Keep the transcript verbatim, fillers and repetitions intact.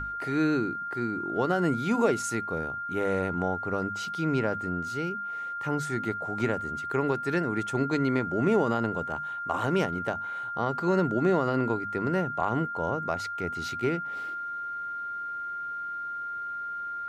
그, 그, 원하는 이유가 있을 거예요. 예, 뭐 그런 튀김이라든지 탕수육의 고기라든지 그런 것들은 우리 종근님의 몸이 원하는 거다. 마음이 아니다. 아, 그거는 몸이 원하는 거기 때문에 마음껏 맛있게 드시길